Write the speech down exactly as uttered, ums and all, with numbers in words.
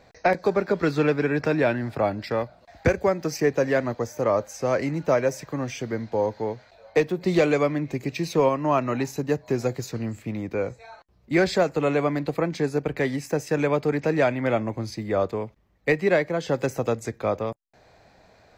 Ecco perché ha preso le vere italiane in Francia. Per quanto sia italiana questa razza, in Italia si conosce ben poco, e tutti gli allevamenti che ci sono hanno liste di attesa che sono infinite. Io ho scelto l'allevamento francese perché gli stessi allevatori italiani me l'hanno consigliato, e direi che la scelta è stata azzeccata.